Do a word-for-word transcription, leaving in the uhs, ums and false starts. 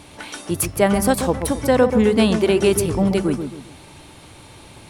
이 직장에서 접촉자로 분류된 이들에게 제공되고 있다.